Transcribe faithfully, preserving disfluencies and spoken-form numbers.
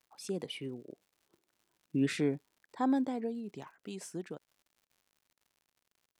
谢的虚无。于是他们带着一点必死者